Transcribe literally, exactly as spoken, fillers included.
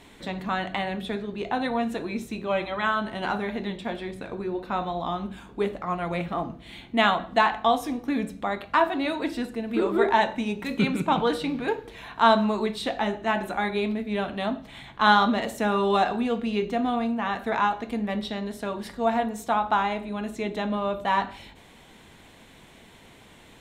Gen Con, and I'm sure there'll be other ones that we see going around and other hidden treasures that we will come along with on our way home. Now, that also includes Bark Avenue, which is going to be over at the Good Games Publishing booth, um, which uh, that is our game if you don't know. Um, so uh, we'll be demoing that throughout the convention, so go ahead and stop by if you want to see a demo of that.